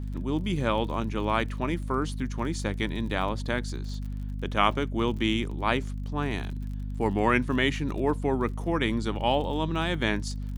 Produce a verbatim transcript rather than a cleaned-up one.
will be held on July twenty-first through twenty-second in Dallas, Texas. The topic will be Life Plan. For more information or for recordings of all alumni events,